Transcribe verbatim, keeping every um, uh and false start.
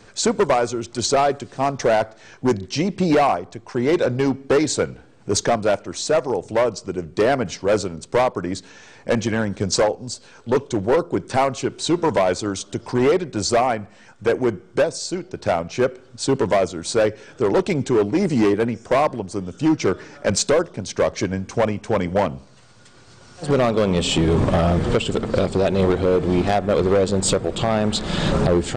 Supervisors decide to contract with G P I to create a new basin. This comes after several floods that have damaged residents' properties. Engineering consultants look to work with township supervisors to create a design that would best suit the township. Supervisors say they're looking to alleviate any problems in the future and start construction in twenty twenty-one. It's been an ongoing issue, uh, especially for, uh, for that neighborhood. We have met with the residents several times. Uh, we've